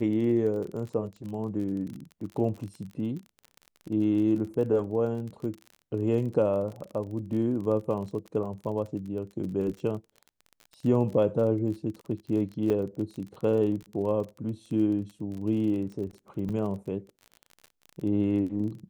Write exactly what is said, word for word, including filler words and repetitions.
créer euh, un sentiment de, de complicité. Et le fait d'avoir un truc rien qu'à à vous deux va faire en sorte que l'enfant va se dire que, ben tiens, si on partage ce truc qui est, qui est un peu secret, il pourra plus euh, s'ouvrir et s'exprimer en fait. Et